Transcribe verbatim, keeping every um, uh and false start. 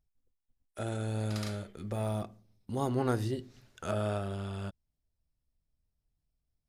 Euh, bah, moi, à mon avis, euh,